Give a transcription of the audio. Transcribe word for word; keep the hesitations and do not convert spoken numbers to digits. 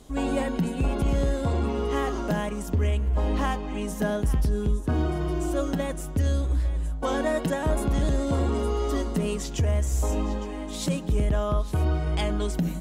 We need you. Hot bodies bring hot results too. So let's do what adults do. Today's stress, shake it off and those